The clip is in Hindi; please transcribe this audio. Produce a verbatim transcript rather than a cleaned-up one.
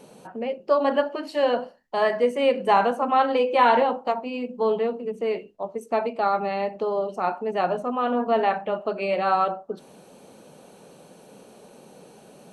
में तो मतलब कुछ अ, जैसे ज्यादा सामान लेके आ रहे हो, अब काफी बोल रहे हो कि जैसे ऑफिस का भी काम है तो साथ में ज्यादा सामान होगा, लैपटॉप वगैरह और कुछ।